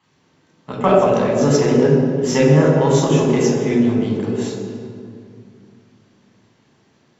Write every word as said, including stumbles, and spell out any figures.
Apart from the exoskeleton, the seminar also showcased a few new vehicles.